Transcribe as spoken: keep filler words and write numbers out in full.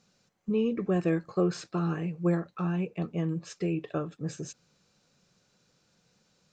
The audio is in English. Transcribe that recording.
Need weather close by where I am in state of Mississippi.